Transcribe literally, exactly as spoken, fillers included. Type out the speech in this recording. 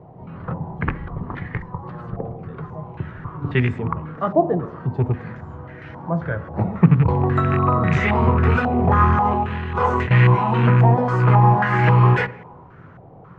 チェリー先輩。あ、撮ってんの？一応撮ってます。マジかよ。